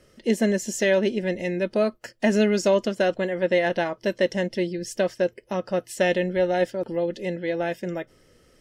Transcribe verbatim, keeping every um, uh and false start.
isn't necessarily even in the book. As a result of that, whenever they adapt it, they tend to use stuff that Alcott said in real life or wrote in real life in like